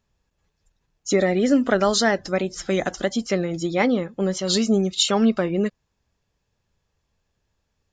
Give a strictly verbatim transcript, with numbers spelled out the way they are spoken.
Терроризм продолжает творить свои отвратительные деяния, унося жизни ни в чем не повинных.